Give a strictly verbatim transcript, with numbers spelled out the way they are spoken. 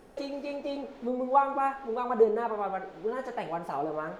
จริงจริงจริงมึงมึงว่างปะมึงว่างมาเดือนหน้าประมาณวันน่าจะแต่งวันเสาร์เลยมั้ง